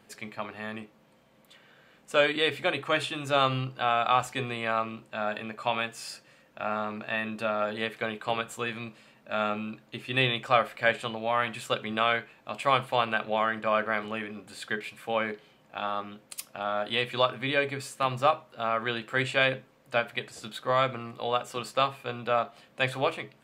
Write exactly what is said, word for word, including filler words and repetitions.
this can come in handy. So yeah, if you've got any questions, um, uh, ask in the um, uh, in the comments, um, and uh, yeah, if you've got any comments, leave them. Um, if you need any clarification on the wiring, just let me know. I'll try and find that wiring diagram and leave it in the description for you. Um, uh, yeah, if you like the video, give us a thumbs up. I uh, really appreciate it. Don't forget to subscribe and all that sort of stuff. And uh, thanks for watching.